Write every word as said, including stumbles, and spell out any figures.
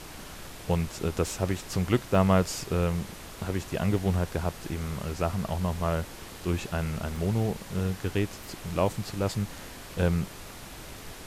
Und äh, das habe ich zum Glück damals, ähm, habe ich die Angewohnheit gehabt, eben äh, Sachen auch nochmal durch ein, ein Mono-Gerät äh, laufen zu lassen. Ähm,